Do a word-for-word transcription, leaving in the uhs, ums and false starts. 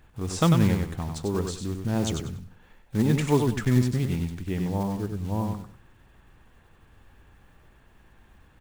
of the summoning of the council rested with Mazarin, and the intervals between these meetings became longer and longer.